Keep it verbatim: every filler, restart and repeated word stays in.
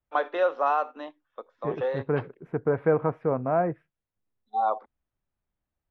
mais pesado, né? Facção já é. Você prefere, você prefere Racionais? Ah,